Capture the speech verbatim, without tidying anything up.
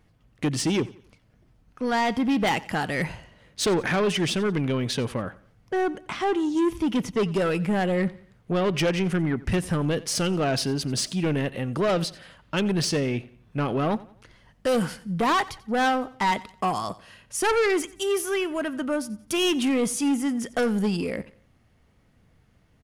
Good to see you. Glad to be back, Connor. So, how has your summer been going so far? Um, how do you think it's been going, Connor? Well, judging from your pith helmet, sunglasses, mosquito net, and gloves, I'm going to say not well. Ugh, not well at all. Summer is easily one of the most dangerous seasons of the year.